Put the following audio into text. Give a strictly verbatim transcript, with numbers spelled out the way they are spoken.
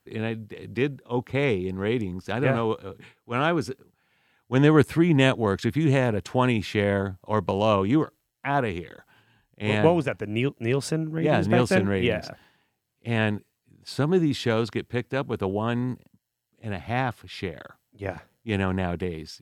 and I d- did okay in ratings. I don't yeah. know uh, when I was when there were three networks. If you had a twenty share or below, you were out of here. And what was that? The Niel- Nielsen ratings? Yeah, Nielsen ratings. Yeah. And some of these shows get picked up with a one and a half share. Yeah. You know, nowadays.